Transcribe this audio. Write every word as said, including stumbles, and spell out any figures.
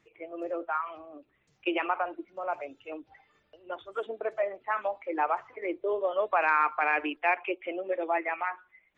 este número tan que llama tantísimo la atención. Nosotros siempre pensamos que la base de todo, ¿no?, para, para evitar que este número vaya más,